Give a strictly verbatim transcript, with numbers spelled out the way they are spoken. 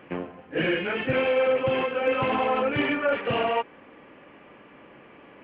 En el cielo de la libertad.